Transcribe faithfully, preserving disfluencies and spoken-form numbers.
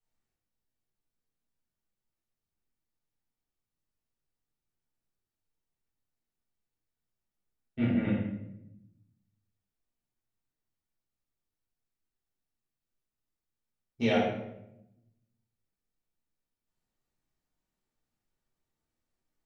Mhm. Yeah.